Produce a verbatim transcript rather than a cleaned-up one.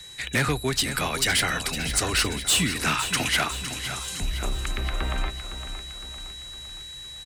联合国警告加沙儿童遭受巨大创伤。